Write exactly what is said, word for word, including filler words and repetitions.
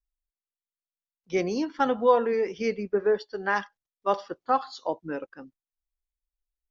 Gjinien fan de buorlju hie dy bewuste nacht wat fertochts opmurken.